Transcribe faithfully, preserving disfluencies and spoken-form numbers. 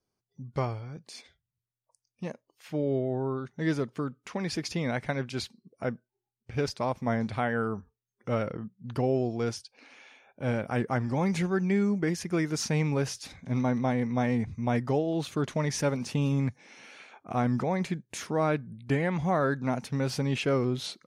But yeah, for like I said, for twenty sixteen, I kind of just I pissed off my entire uh, goal list. Uh, I, I'm going to renew basically the same list, and my my my my goals for twenty seventeen. I'm going to try damn hard not to miss any shows.